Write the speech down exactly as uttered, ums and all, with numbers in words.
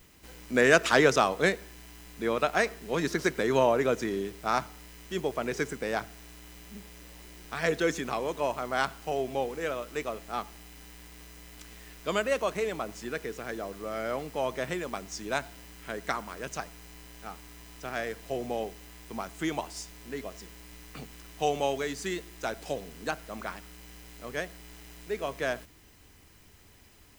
你一睇嘅時候，誒，你覺得誒，我好似識識地喎呢個字啊？邊部分你識識地啊？係最前頭嗰個係咪啊？毫無呢個呢個啊。咁啊，呢一個希臘文字咧，其實係由兩個嘅希臘文字咧係夾埋一齊啊，就係 homo 同埋 phemos 呢個字。homo 嘅意思就係同一咁解。OK， 呢個嘅